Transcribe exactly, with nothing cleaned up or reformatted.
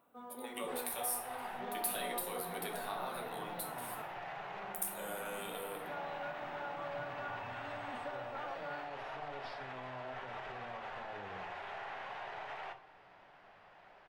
unglaublich krass detailgetreu, so mit den Haaren und äh,